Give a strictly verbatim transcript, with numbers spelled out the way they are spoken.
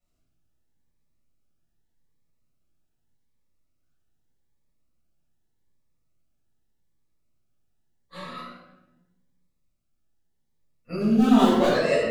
No, guarda,